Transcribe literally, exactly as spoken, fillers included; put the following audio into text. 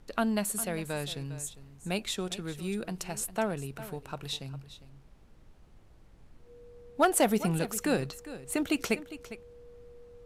Unnecessary versions. Make sure to review and test thoroughly before publishing. Once everything looks good, simply click